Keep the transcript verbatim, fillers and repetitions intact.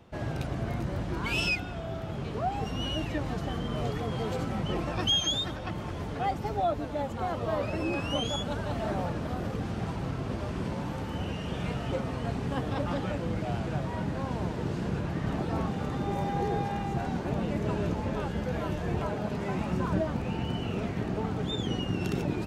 Vai, você ouve, Jéssica.